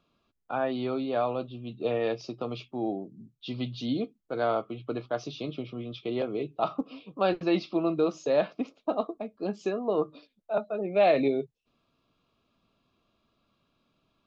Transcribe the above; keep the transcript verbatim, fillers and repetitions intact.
Aí eu e ela divi- é, aceitamos, tipo, dividir pra, pra gente poder ficar assistindo, tinha um filme que a gente queria ver e tal. Mas aí, tipo, não deu certo e tal, aí cancelou. Aí eu falei, velho,